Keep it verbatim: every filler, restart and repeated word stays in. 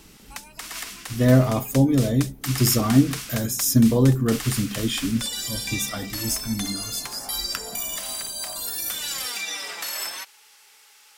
There are formulae designed as symbolic representations of his ideas and analysis.